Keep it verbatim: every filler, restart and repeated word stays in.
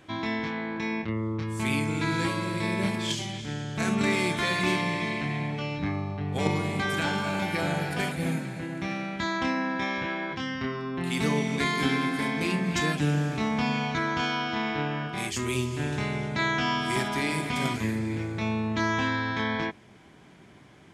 Fillérés emlékeim, oly drágák nekem, kidobni őket nincs erő, és mind értéktelen.